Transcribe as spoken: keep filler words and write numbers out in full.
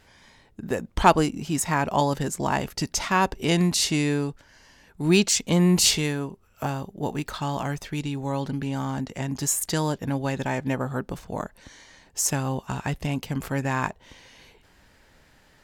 that probably he's had all of his life, to tap into, reach into uh, what we call our three D world and beyond, and distill it in a way that I have never heard before. So uh, I thank him for that.